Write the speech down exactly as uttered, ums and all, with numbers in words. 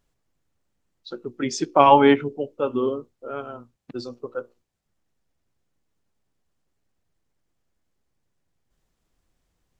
Só que o principal mesmo, o computador, é visão de qualquer.